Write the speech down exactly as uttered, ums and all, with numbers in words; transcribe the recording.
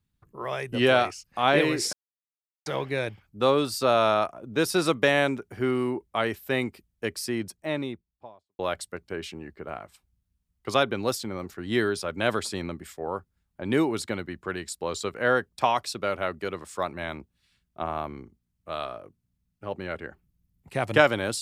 Right. The yeah, place. I. It was so good. Those. Uh, this is a band who I think exceeds any possible expectation you could have, because I'd been listening to them for years. I'd never seen them before. I knew it was going to be pretty explosive. Eric talks about how good of a frontman. Um. Uh. Help me out here. Kevin. Kevin is.